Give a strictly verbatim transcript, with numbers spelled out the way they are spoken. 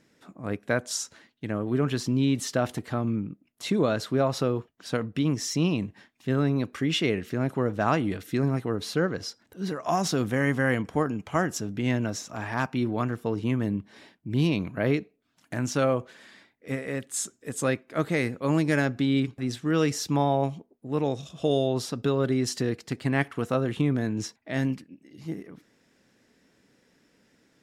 Like that's, you know, we don't just need stuff to come to us. We also start being seen, feeling appreciated, feeling like we're of value, feeling like we're of service. Those are also very, very important parts of being a, a happy, wonderful human being, right? And so it's it's like, okay, only going to be these really small little holes, abilities to to connect with other humans. And